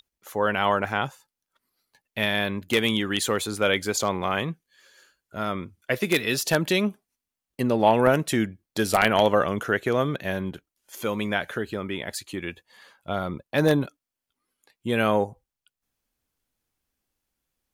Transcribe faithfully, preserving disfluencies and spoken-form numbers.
for an hour and a half and giving you resources that exist online. Um, I think it is tempting in the long run to design all of our own curriculum and filming that curriculum being executed. Um, and then, you know,